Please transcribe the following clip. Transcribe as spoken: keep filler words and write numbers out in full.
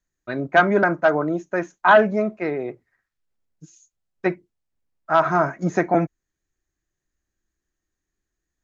En cambio, el antagonista es alguien que se, ajá, y se